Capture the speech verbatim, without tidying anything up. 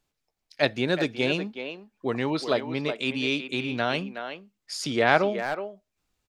At the end of the, the, game, of the game, when it was like minute like eighty-eight, eighty-nine, Seattle, Seattle